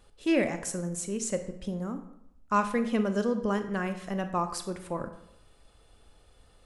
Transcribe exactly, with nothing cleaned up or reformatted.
"Here, Excellency," said Peppino, offering him a little blunt knife and a boxwood fork.